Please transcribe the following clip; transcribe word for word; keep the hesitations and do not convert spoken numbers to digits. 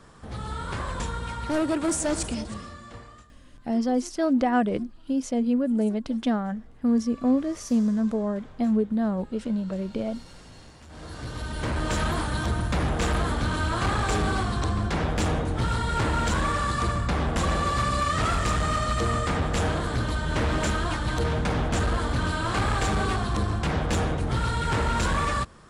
और अगर वो सच कह रहा है. As I still doubted, he said he would leave it to John, who was the oldest seaman aboard and would know if anybody did.